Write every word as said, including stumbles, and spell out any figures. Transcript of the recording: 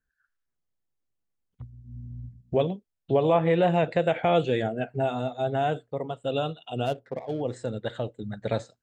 والله والله لها كذا حاجة. يعني احنا، انا اذكر مثلا، انا اذكر اول سنة دخلت المدرسة